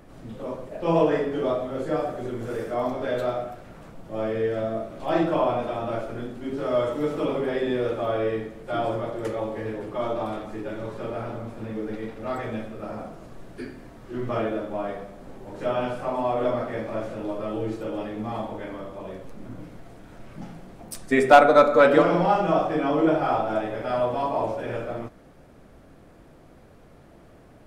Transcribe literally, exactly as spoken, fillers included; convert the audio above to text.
Tuohon liittyvä myös jatkokysymys, eli onko teillä vai ä, aikaa annetaan tästä nyt, nyt jos teillä on hyviä ideoita tai tämä on hyvä työkalukehitys, kun katsotaan siitä, niin onko siellä tähän niin jotenkin rakennetta tähän ympärille vai onko se aina samaa ylämäkeen taistelua tai luistelua, niin kuin mä oon kokenut paljon? Siis tarkoitatko, että jo... mandaattina on ylhäältä, eli täällä on vapaus tehdä tämmöistä.